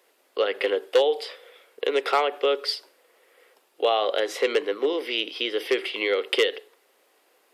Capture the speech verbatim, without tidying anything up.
like an adult in the comic books, while as him in the movie, he's a fifteen-year-old kid.